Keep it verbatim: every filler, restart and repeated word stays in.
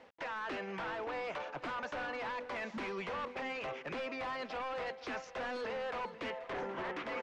got in my way. I promise, honey, I can feel your pain, and maybe I enjoy it just a little bit.